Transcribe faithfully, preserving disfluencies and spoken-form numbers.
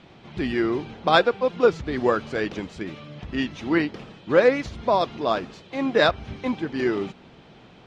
To you by the Publicity Works Agency. Each week, Ray spotlights in-depth interviews